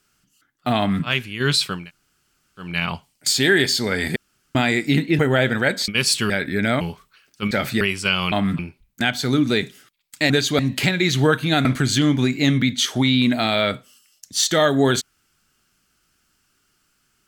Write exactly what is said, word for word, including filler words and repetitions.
Um, Five years from now. From now. Seriously. My, in, where I haven't read mystery, yet, you know? The stuff, yeah. Zone. Um, absolutely. And this one, Kennedy's working on them, presumably in between uh, Star Wars